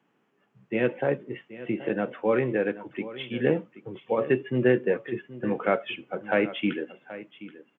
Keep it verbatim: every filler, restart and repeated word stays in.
Derzeit ist sie Senatorin der Republik Chile und Vorsitzende der Christdemokratischen Partei Chiles.